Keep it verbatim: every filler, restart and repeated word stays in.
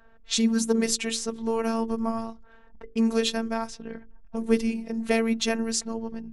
She was the mistress of Lord Albemarle, the English ambassador, a witty and very generous nobleman.